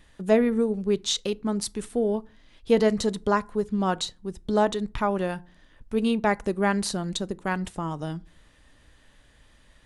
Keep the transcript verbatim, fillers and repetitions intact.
the very room which, eight months before, he had entered black with mud, with blood and powder, bringing back the grandson to the grandfather.